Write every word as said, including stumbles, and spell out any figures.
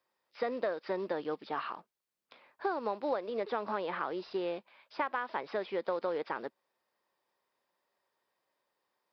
真的真的有比较好。荷尔蒙不稳定的状况也好一些，下巴反射区的痘痘也长得